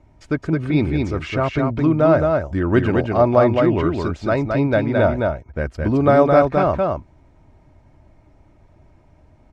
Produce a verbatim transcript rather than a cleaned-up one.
The convenience of shopping Blue Nile, the original online jeweler since nineteen ninety-nine. That's Blue Nile dot com.